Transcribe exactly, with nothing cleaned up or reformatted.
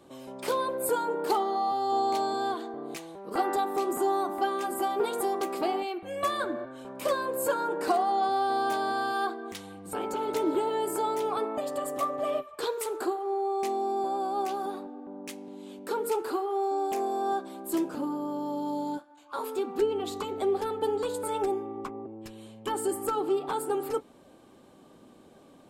Komm zum Chor, runter vom Sofa, sei nicht so bequem. Mann, komm zum Chor, sei Teil der Lösung und nicht das Problem. Komm zum Chor, komm zum Chor, zum Chor. Auf der Bühne stehen, im Rampenlicht singen, das ist so wie aus nem Flug.